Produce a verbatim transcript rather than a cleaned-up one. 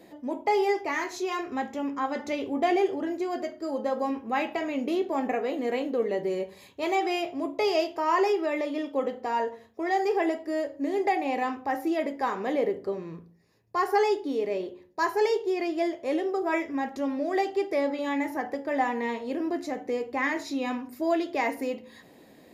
முட்டையில் கால்சியம் மற்றும் அவற்றை உடலில் உறிஞ்சுவதற்கு உதவும் வைட்டமின் டி போன்றவை நிறைந்துள்ளது. எனவே முட்டையை காலை வேளையில் கொடுத்தால் குழந்தைகளுக்கு நீண்ட நேரம் பசியெடுக்காமல் இருக்கும். பசலைக்கீரை. பசலைக்கீரையில் எலும்புகள் மற்றும் மூளைக்கு தேவையான சத்துக்களான இரும்புச்சத்து, கால்சியம், ஃபோலிக் ஆசிட்